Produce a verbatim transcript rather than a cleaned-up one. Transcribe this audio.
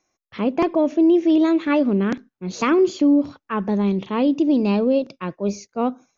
Paid â gofyn i fi lanhau hwnna, mae'n llawn llwch a byddai'n rhaid i fi newid a gwisgo